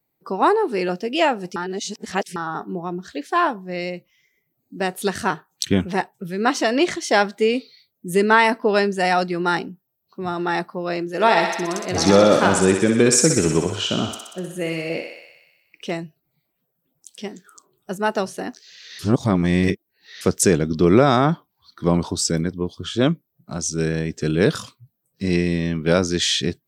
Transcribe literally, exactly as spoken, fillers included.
קורונה והיא לא תגיע ותענה שתחת המורה מחליפה ובהצלחה. כן. ו- ומה שאני חשבתי זה מה היה קורה אם זה היה עוד יומיים. כלומר מה היה קורה אם זה לא היה אתמול אלא אז, לא, אז הייתם בסגר בראש השנה. אז כן. כן. אז מה אתה עושה? אני לא יכולה מפצל. הגדולה כבר מחוסנת ברוך השם, אז היא תלך, ואז יש את